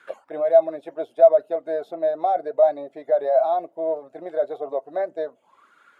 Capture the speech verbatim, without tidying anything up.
Primăria Municipiului Suceava cheltuie sume mari de bani în fiecare an cu trimiterea acestor documente.